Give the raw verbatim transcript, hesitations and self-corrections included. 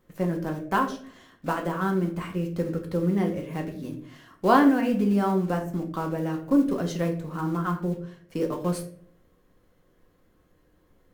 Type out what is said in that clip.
ألفين وثلاثة عشر بعد عام من تحرير تمبكتو من الإرهابيين. ونعيد اليوم بث مقابلة كنت أجريتها معه في أغسطس